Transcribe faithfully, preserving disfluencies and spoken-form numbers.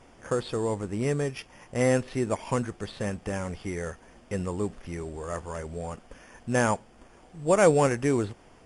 cursor over the image and see the one hundred percent down here in the loop view wherever I want. Now what I want to do is